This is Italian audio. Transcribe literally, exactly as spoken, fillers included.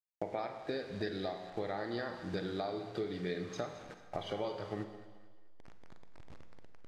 Fa parte della forania dell'Alto Livenza, a sua volta